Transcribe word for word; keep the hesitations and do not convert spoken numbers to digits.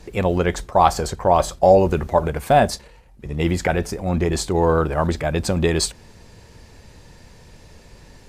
analytics process across all of the Department of Defense. I mean, the Navy's got its own data store, the Army's got its own data store.